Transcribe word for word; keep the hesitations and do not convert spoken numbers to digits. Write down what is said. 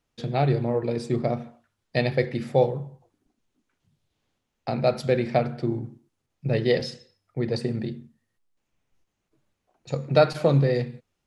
scenario, more or less, you have n effective four, and that's very hard to digest with the C M B. So that's from the